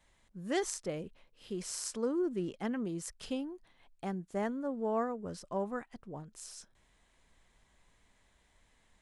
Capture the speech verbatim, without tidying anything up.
This day he slew the enemy's king, and then the war was over at once.